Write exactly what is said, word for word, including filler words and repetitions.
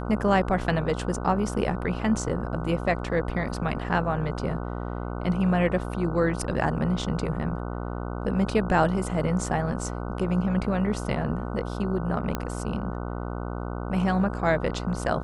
Nikolai Parfenovich was obviously apprehensive of the effect her appearance might have on Mitya, and he muttered a few words of admonition to him. But Mitya bowed his head in silence, giving him to understand that he would not make a scene. Mikhail Makarovich himself